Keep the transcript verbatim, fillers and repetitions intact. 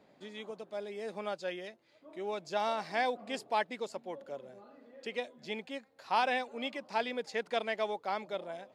जी को तो पहले ये होना चाहिए कि वो जहाँ है वो किस पार्टी को सपोर्ट कर रहे हैं, ठीक है। जिनकी खा रहे हैं उन्हीं की थाली में छेद करने का वो काम कर रहे हैं।